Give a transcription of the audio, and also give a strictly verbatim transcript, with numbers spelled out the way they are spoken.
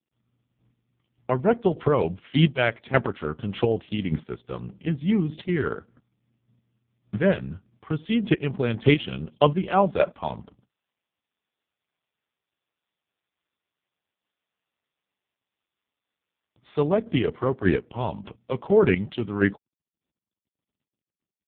A rectal probe feedback temperature controlled heating system is used here. Then proceed to implantation of the Alzette pump. Select the appropriate pump according to the requirements.